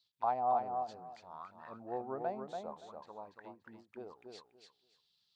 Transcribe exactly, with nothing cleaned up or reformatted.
My honor is on and will remain so until I pay these bills.